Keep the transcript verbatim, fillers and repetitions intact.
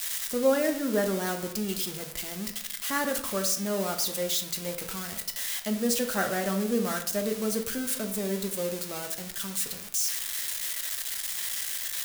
The lawyer who read aloud the deed he had penned had, of course, no observation to make upon it, and Mister Cartwright only remarked that it was a proof of very devoted love and confidence.